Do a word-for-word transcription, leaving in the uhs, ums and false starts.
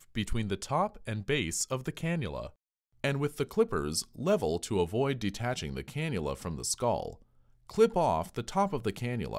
between the top and base of the cannula, and with the clippers level to avoid detaching the cannula from the skull, clip off the top of the cannula